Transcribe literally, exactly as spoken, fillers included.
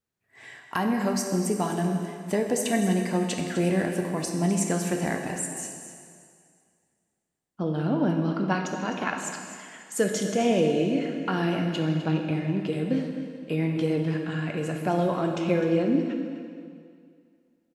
I'm your host, Lindsay Bonham, therapist turned money coach and creator of the course Money Skills for Therapists. Hello, and welcome back to the podcast. So today I am joined by Erin Gibb. Erin Gibb uh, is a fellow Ontarian.